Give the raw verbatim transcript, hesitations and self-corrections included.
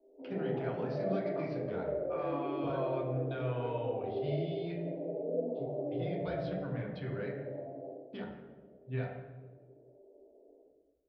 Henry Cavill. He seems like a decent guy. Oh, but... no. He, he he played Superman too, right? Yeah. Yeah.